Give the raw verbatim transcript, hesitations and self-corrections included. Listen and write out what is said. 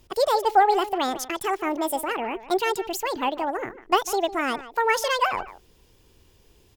A few days before we left the ranch, I telephoned Missus Louderer and tried to persuade her to go along. But she replied, "For why should I go?"